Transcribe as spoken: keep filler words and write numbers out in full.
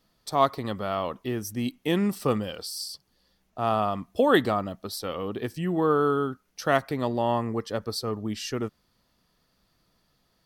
talking about is the infamous um, Porygon episode. If you were tracking along which episode we should have